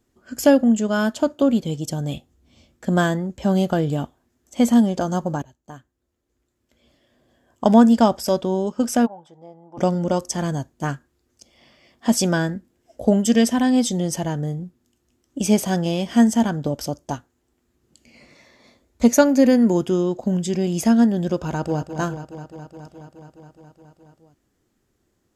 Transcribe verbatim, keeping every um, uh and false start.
흑설공주가 첫 돌이 되기 전에 그만 병에 걸려 세상을 떠나고 말았다. 어머니가 없어도 흑설공주는 무럭무럭 자라났다. 하지만 공주를 사랑해주는 사람은 이 세상에 한 사람도 없었다. 백성들은 모두 공주를 이상한 눈으로 바라보았다.